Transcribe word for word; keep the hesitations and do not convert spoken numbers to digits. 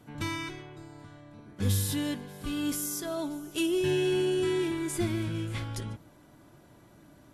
This should be so easy.